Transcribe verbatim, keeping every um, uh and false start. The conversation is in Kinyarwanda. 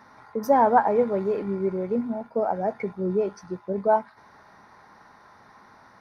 uzaba ayoboye ibi birori nk'uko abateguye iki gikorwa